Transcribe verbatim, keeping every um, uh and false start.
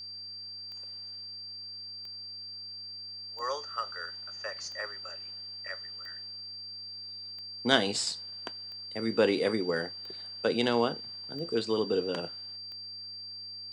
World hunger affects everybody, everywhere. Nice. Everybody, everywhere. But you know what? I think there's a little bit of a